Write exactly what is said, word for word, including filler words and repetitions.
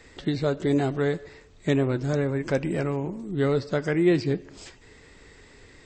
સાચવીને આપણે એને વધારે કરી એનો વ્યવસ્થા કરીએ છીએ.